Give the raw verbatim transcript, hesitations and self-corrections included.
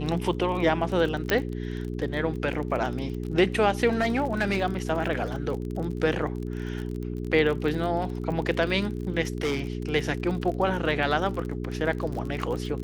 en un futuro ya más adelante tener un perro para mí. De hecho, hace un año una amiga me estaba regalando un perro, pero pues no, como que también este le saqué un poco a la regalada porque pues era como negocio